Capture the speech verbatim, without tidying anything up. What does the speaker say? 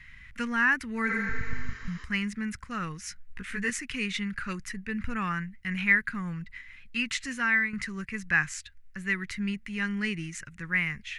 The lads wore the plainsmen's clothes, but for this occasion coats had been put on and hair combed, each desiring to look his best, as they were to meet the young ladies of the ranch.